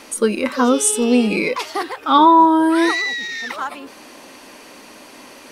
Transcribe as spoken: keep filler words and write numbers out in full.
Sweet, how sweet. Oh.